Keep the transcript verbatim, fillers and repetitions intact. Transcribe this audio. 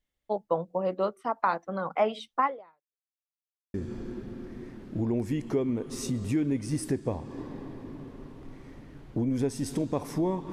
roupa, um corredor de sapato, não, é espalhado. Où l'on vit comme si Dieu n'existait pas, où nous assistons parfois